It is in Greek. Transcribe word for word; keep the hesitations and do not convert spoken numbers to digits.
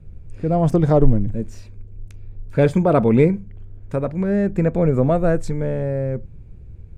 και να είμαστε όλοι χαρούμενοι. Έτσι. Ευχαριστούμε πάρα πολύ. Θα τα πούμε την επόμενη εβδομάδα έτσι με